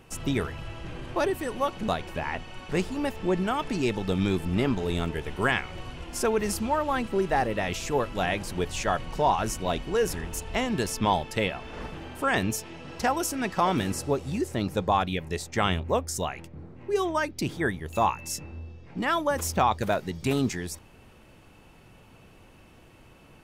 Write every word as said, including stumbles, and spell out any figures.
theory. But if it looked like that, Behemoth would not be able to move nimbly under the ground, so it is more likely that it has short legs with sharp claws like lizards and a small tail. Friends, tell us in the comments what you think the body of this giant looks like. We'll like to hear your thoughts. Now let's talk about the dangers